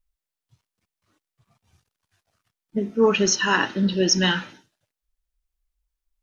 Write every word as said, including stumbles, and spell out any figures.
It brought his heart into his mouth.